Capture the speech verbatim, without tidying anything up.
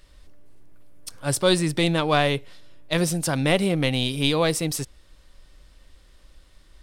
I suppose he's been that way ever since I met him, and he, he always seems to